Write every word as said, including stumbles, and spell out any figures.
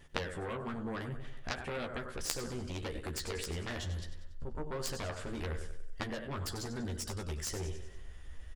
Therefore, one morning, after a breakfast so dainty that you could scarcely imagine it, Popopo set out for the earth, and at once was in the midst of a big city.